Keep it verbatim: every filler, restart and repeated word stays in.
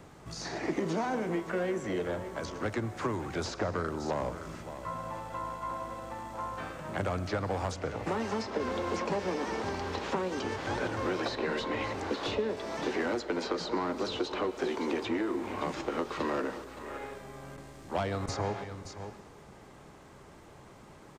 You're driving me crazy, you know. As Rick and Prue discover love. And on General Hospital. My husband is clever enough to find you. That really scares me. It should. If your husband is so smart, let's just hope that he can get you off the hook for murder. Ryan's Hope.